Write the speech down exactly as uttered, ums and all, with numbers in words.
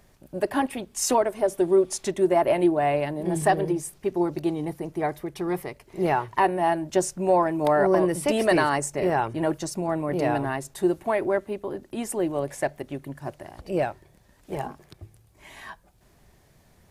the country sort of has the roots to do that anyway, and in mm-hmm. the seventies, people were beginning to think the arts were terrific. Yeah. And then just more and more well, in the demonized it, yeah. you know, just more and more yeah. demonized, to the point where people easily will accept that you can cut that. Yeah, yeah.